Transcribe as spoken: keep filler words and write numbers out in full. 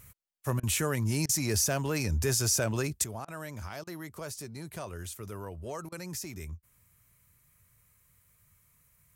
From ensuring easy assembly and disassembly to honoring highly requested new colors for their award-winning seating,